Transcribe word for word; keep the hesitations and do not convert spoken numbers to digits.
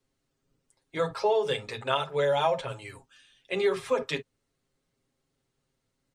Your clothing did not wear out on you, and your foot did